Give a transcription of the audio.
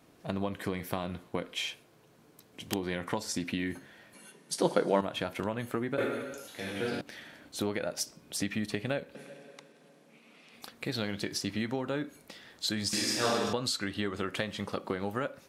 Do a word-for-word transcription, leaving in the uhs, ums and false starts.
and the one cooling fan which just blows air across the C P U. It's still quite warm actually after running for a wee bit. So we'll get that C P U taken out. Okay, so I'm going to take the C P U board out. So you can see it's held with one screw here with a retention clip going over it.